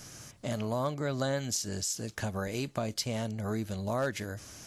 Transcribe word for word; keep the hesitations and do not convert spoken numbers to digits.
and longer lenses that cover eight by ten or even larger